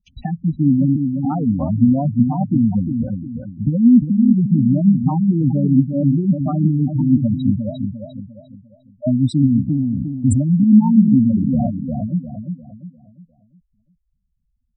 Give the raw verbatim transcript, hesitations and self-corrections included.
technically wonder why he was and wasn't talking about it. Then he seemed to be one higher voting for every final context of that. And we see is one of the minds of the